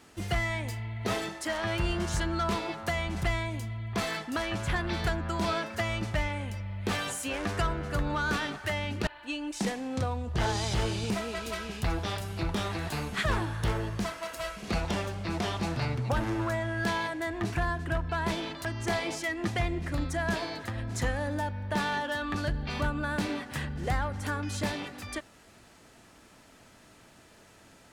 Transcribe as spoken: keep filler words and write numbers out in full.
เธอยิงฉันลงแป้งแป้งไม่ทันตั้งตัวแป้งแป้งเสียงก้องกังวานแป้งยิงฉันลงไปวันเวลานั้นพรากเราไปหัวใจฉันเป็นของเธอเธอหลับตารำลึกความหลังแล้วถามฉัน